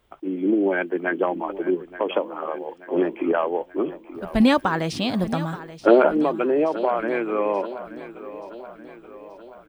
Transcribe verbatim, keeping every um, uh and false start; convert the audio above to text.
ဒီလူဝင်တဲ့နိုင်ကြောင်းမှာသူဆောက်ရှောက်လာတာပေါ့။ဝင်ကြည့်ရပေါ့နော်။ဘယ်နှယောက်ပါလဲရှင်အလုပ်သမား။အဲအဲ့မှာဘယ်နှယောက်ပါလဲဆိုတော့